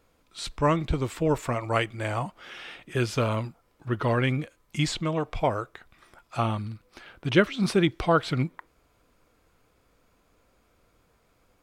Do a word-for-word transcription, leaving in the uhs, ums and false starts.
sprung to the forefront right now is um, regarding East Miller Park. Um, the Jefferson City Parks and